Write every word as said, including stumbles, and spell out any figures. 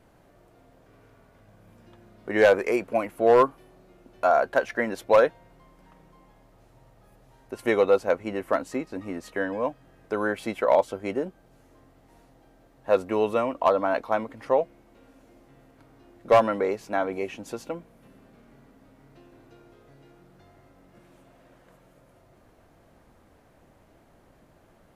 We do have the eight point four uh, touchscreen display. This vehicle does have heated front seats and heated steering wheel. The rear seats are also heated. Has dual zone automatic climate control. Garmin based navigation system.